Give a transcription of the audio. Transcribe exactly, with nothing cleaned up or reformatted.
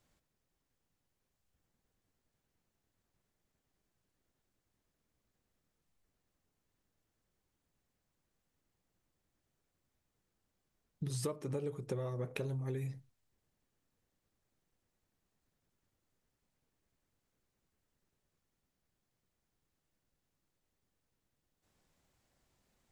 بالظبط، ده اللي كنت بقى بتكلم عليه.